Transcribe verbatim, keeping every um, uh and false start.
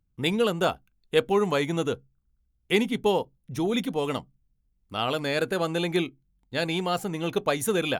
നിങ്ങൾ എന്താ എപ്പോഴും വൈകുന്നത്? എനിക്ക് ഇപ്പോ ജോലിക്ക് പോകണം! നാളെ നേരത്തെ വന്നില്ലെങ്കിൽ ഞാൻ ഈ മാസം നിങ്ങൾക്ക് പൈസ തരില്ല.